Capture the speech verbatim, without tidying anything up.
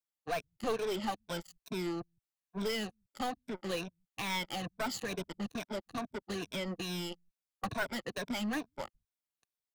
like totally helpless to live comfortably and, and frustrated that they can't live comfortably in the apartment that they're paying rent for.